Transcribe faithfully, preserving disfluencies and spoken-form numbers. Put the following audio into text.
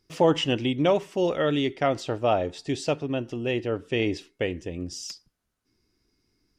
Unfortunately, no full early account survives to supplement the later vase paintings.